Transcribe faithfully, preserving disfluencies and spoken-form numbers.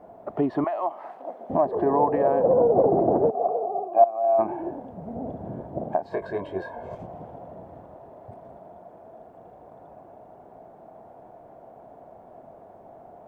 a piece of metal, nice clear audio, down around at six inches.